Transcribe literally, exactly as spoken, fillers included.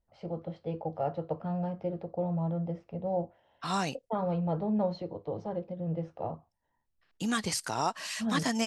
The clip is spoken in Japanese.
仕事していこうか、ちょっと考えているところもあるんですけど、はい。さんは今どんなお仕事をされてるんですか？今ですか？はい。まだね、